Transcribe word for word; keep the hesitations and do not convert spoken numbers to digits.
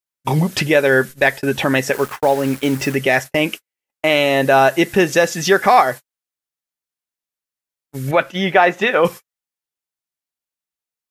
group together, back to the termites that were crawling into the gas tank, and uh, it possesses your car. What do you guys do?